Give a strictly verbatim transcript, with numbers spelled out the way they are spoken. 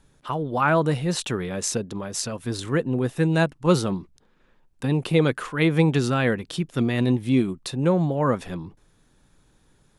How wild a history, I said to myself, is written within that bosom. Then came a craving desire to keep the man in view, to know more of him.